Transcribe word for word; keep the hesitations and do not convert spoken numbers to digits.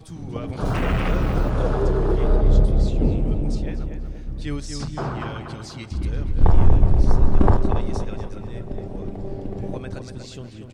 Tout avant tout, les restrictions anciennes, qui est aussi, euh, qui est aussi éditeur, qui, euh, qui a travaillé ces dernières années pour, pour remettre à disposition du